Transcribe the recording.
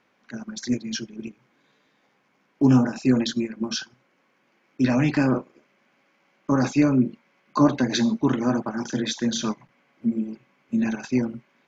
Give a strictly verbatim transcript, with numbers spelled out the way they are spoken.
Cada maestría tiene su librillo. Una oración es muy hermosa. Y la única oración corta que se me ocurre ahora para no hacer extenso mi, mi narración